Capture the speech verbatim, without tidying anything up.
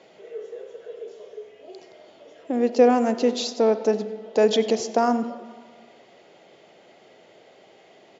ветеран отечества таджикистан